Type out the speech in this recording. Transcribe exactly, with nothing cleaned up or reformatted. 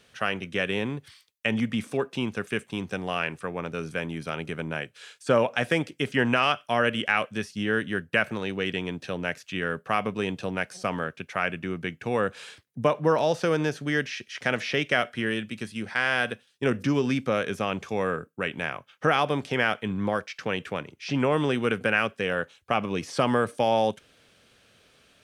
trying to get in, and you'd be fourteenth or fifteenth in line for one of those venues on a given night. So I think if you're not already out this year, you're definitely waiting until next year, probably until next summer, to try to do a big tour. But we're also in this weird sh- kind of shakeout period because you had, you know, Dua Lipa is on tour right now. Her album came out in March twenty twenty. She normally would have been out there probably summer, fall,